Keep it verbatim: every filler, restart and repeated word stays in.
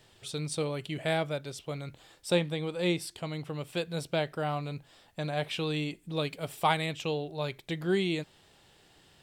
And so like you have that discipline, and same thing with Ace coming from a fitness background and, and actually like a financial like degree.